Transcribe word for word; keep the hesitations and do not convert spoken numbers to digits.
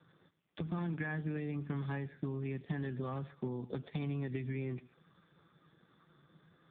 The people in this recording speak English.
Upon graduating from high school, he attended law school, obtaining a degree in